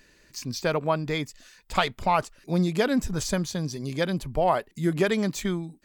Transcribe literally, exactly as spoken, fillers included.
It's instead of one date type plots. When you get into The Simpsons and you get into Bart, you're getting into